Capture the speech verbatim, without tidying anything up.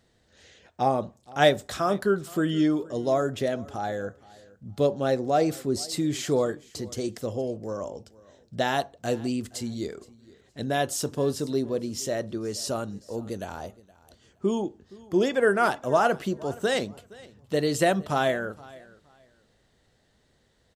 Um, I have conquered for you a large empire, but my life was too short to take the whole world. That I leave to you. And that's supposedly what he said to his son Ogadai, who, believe it or not, a lot of people think that his empire